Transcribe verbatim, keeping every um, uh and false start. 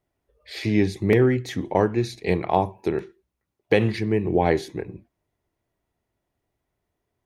She is married to artist and author Benjamin Wiseman.